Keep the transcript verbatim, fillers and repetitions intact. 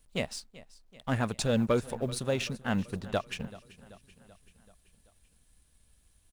Yes, I have a turn both for observation and for deduction.